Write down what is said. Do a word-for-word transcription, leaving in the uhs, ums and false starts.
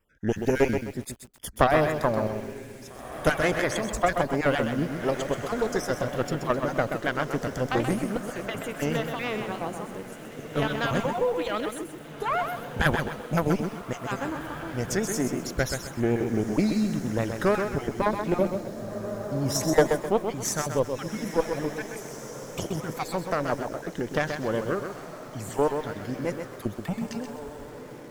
Le deuil, tu, tu, tu perds ton... Tu as l'impression que tu perds ton meilleur ami. Alors tu peux pas là, ça t'entretient probablement dans toute la map que tu es en train de vivre. C'est tout à fait une relation. Il y en a beaucoup, il y en a aussi. Ben oui, ben oui. Mais, mais, mais tu sais, c'est parce que le, le weed ou l'alcool, peu importe, là, il se lève pas et il s'en va plus. Il va trouver une façon de t'en avoir avec le cash ou whatever. Il va, en guillemets, tout le temps, là.